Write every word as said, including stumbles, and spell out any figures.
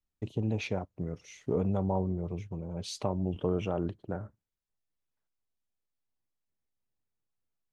şekilde şey yapmıyoruz. Önlem almıyoruz bunu. Yani İstanbul'da özellikle.